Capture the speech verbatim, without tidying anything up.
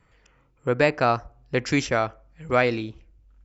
Rebeca Latricia and Rylee